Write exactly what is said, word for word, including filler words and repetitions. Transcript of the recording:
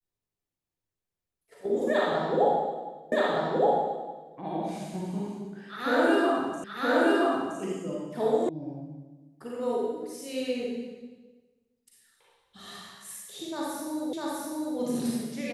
겨울에 안 하고? 겨울에 안 하고? 어. 겨울에만 아, 아, 겨울에만 있어. 겨울. 어. 그러면 혹시 아, 스키나 스노, 스키나 스노보드 둘 중에